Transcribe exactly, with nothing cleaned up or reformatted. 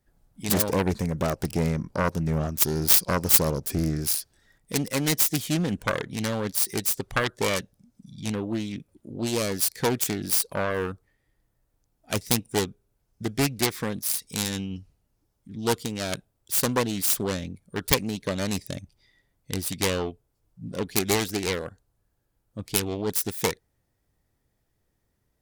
you know everything about the game, all the nuances, all the subtleties, and and it's the human part. You know, it's it's the part that you know we we as coaches are. I think the the big difference in looking at somebody's swing or technique on anything is you go, okay, there's the error. Okay, well, what's the fix?